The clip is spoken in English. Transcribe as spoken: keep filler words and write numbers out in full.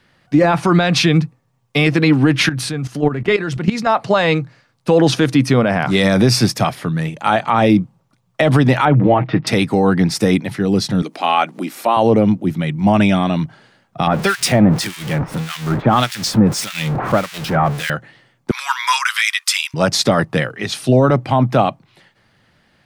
the aforementioned Anthony Richardson Florida Gators, but he's not playing. Total's fifty-two and a half. Yeah, this is tough for me. I, I everything I want to take Oregon State, and if you're a listener to the pod, we followed them. We've made money on them. Uh, they're ten and two against the number. Jonathan Smith's done an incredible job there. The more motivated team, let's start there. Is Florida pumped up?